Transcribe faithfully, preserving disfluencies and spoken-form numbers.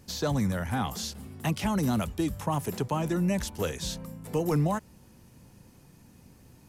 selling their house, and counting on a big profit to buy their next place. But when market